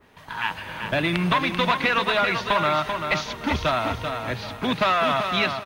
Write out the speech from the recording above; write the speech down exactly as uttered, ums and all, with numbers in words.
El indómito vaquero de Arizona esputa, esputa y esputa.